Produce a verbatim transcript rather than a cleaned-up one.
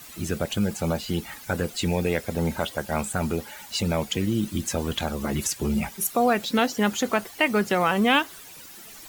i zobaczymy, co nasi adepci Młodej Akademii Hashtag Ensemble się nauczyli i co wyczarowali wspólnie. Społeczność na przykład tego działania